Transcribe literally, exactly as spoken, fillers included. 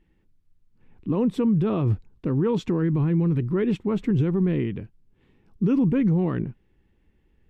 Lonesome Dove, the real story behind one of the greatest westerns ever made. Little Bighorn,